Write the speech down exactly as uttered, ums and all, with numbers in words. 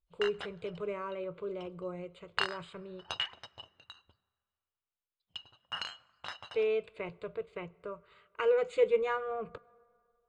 Twitch in tempo reale, io poi leggo e certo lasciami. Perfetto, perfetto. Allora ci aggiorniamo